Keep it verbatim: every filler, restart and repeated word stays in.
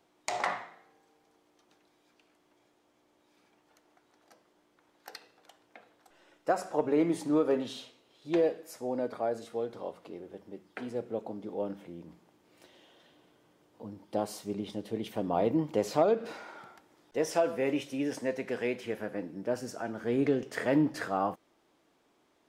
Das Problem ist nur, wenn ich hier zweihundertdreißig Volt drauf gebe, wird mir dieser Block um die Ohren fliegen. Und das will ich natürlich vermeiden. Deshalb, deshalb werde ich dieses nette Gerät hier verwenden. Das ist ein Regel-Trenntraf.